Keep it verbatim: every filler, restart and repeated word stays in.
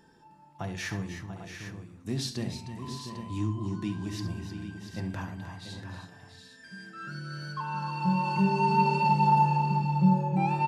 I assure you, this day you will be with me in paradise.